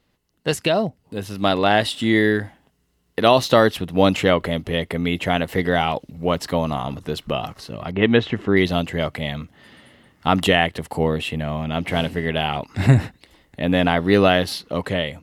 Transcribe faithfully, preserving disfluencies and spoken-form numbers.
Let's go. This is my last year. It all starts with one trail cam pick and me trying to figure out what's going on with this buck. So I get Mister Freeze on trail cam. I'm jacked, of course, you know, and I'm trying to figure it out. And then I realize, okay,